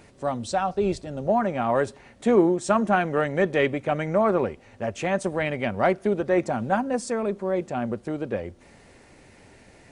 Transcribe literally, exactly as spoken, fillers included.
from southeast in the morning hours to sometime during midday becoming northerly. That chance of rain again right through the daytime, not necessarily parade time, but through the day.